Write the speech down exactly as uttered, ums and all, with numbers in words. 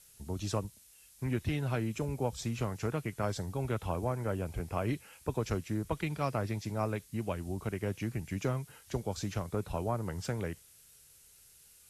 報資訊，五月天係中國市場取得極大成功嘅台灣藝人團體，不過隨住北京加大政治壓力以維護佢哋嘅主權主張，中國市場對台灣嘅明星嚟